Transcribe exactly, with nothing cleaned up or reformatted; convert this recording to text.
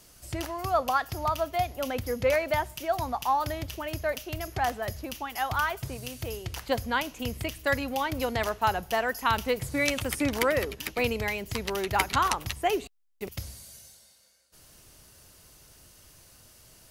Subaru, a lot to love event. You'll make your very best deal on the all-new twenty thirteen Impreza two point oh i C V T. Just nineteen thousand six hundred thirty-one dollars. You'll never find a better time to experience a Subaru. Randy Marion Subaru dot com. Save